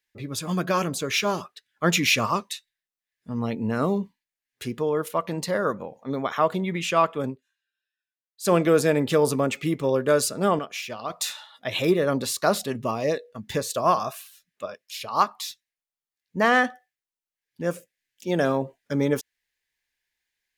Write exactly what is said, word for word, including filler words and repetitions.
People say, oh my God, I'm so shocked. Aren't you shocked? I'm like, no, people are fucking terrible. I mean, how can you be shocked when someone goes in and kills a bunch of people or does? No, I'm not shocked. I hate it. I'm disgusted by it. I'm pissed off, but shocked? Nah. If, you know, I mean, if